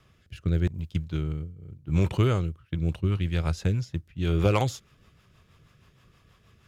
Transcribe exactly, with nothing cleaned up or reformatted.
puisqu'on avait une équipe de, de Montreux, hein, de Montreux, Rivière-à-Sens, et puis euh, Valence.